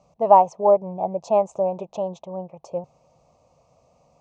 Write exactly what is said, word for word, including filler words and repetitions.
The Vice Warden and the Chancellor interchanged a wink or two.